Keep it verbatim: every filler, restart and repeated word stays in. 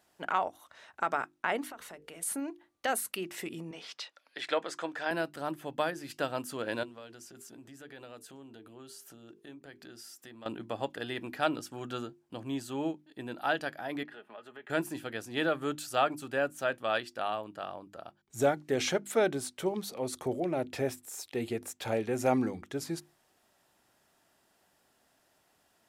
auch. Aber einfach vergessen, das geht für ihn nicht. Ich glaube, es kommt keiner dran vorbei, sich daran zu erinnern, weil das jetzt in dieser Generation der größte Impact ist, den man überhaupt erleben kann. Es wurde noch nie so in den Alltag eingegriffen. Also wir können es nicht vergessen. Jeder wird sagen, zu der Zeit war ich da und da und da. Sagt der Schöpfer des Turms aus Corona-Tests, der jetzt Teil der Sammlung des Historikers